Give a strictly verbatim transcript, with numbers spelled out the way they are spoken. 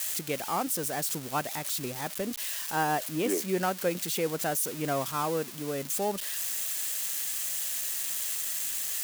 to get answers as to what actually happened. Uh, yes, yes, you're not going to share with us, you know, how you were informed.